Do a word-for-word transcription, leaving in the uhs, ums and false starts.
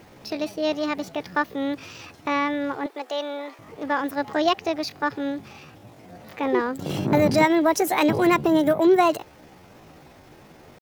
Natürlich hier, die habe ich getroffen ähm, und mit denen über unsere Projekte gesprochen. Genau. Also Germanwatch ist eine unabhängige Umwelt-